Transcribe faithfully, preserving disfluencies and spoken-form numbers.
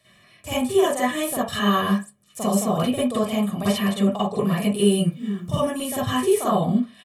แทนที่เราจะให้สภาสสที่เป็นตัวแทนของประชาชนออกกฎหมายกันเองพอมันมีสภาที่สอง